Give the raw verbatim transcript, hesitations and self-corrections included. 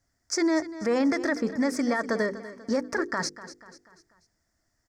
അച്ഛന് വേണ്ടത്ര ഫിറ്റ്നസ് ഇല്ലാത്തത് എത്ര കഷ്ട